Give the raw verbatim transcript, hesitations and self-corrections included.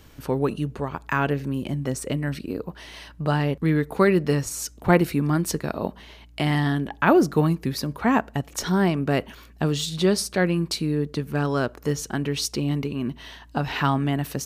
for what you brought out of me in this interview. But we recorded this quite a few months ago, and I was going through some crap at the time, but I was just starting to develop this understanding of how manifestation